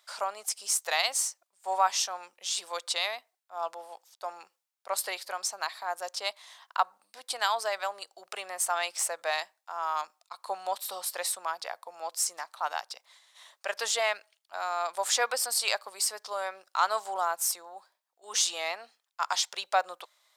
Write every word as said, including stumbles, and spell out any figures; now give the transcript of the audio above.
chronický stres vo vašom živote alebo v tom prostredí, v ktorom sa nachádzate a buďte naozaj veľmi úprimné samej k sebe, a ako moc toho stresu máte, ako moc si nakladáte. Pretože uh, vo všeobecnosti, ako vysvetľujem, anovuláciu u žien a až prípadnú tú